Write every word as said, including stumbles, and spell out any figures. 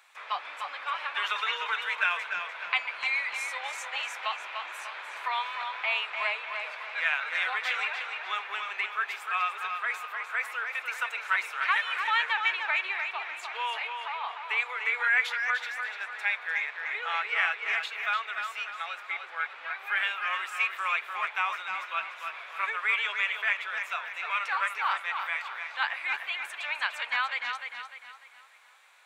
buttons on the car? How There's a little over three thousand. And you sourced these buttons from a railway? Yeah, they originally, when, when, when they purchased, uh, was it Chrysler, Chrysler, fifty-something Chrysler. How do you find that many radio buttons from well, the same car? They were, they were actually purchased in the time period. Really? Uh, yeah, they actually found the receipt and all his paperwork for him, a receipt for like four thousand of these buttons from the radio manufacturer itself. They bought them directly from the manufacturer. Who thinks of doing that? So now they just...